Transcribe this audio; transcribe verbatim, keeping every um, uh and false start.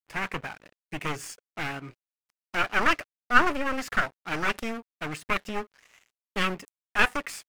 talk about it, because um, I, I like all of you on this call. I like you, I respect you, and ethics